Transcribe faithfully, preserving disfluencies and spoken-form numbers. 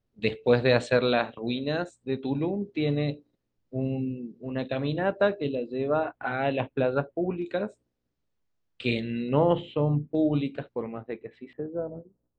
Después de hacer las ruinas de Tulum, tiene un- una caminata que la lleva a las playas públicas, que no son públicas por más de que así se llaman,